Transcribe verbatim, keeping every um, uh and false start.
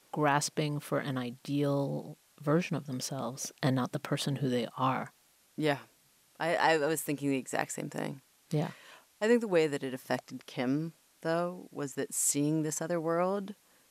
grasping for an ideal version of themselves and not the person who they are. Yeah. I, I was thinking the exact same thing. Yeah. I think the way that it affected Kim, though, was that seeing this other world